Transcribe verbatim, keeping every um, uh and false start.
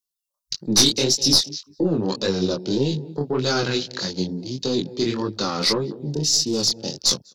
Ĝi estis unu el la plej popularaj kaj venditaj periodaĵoj de sia speco.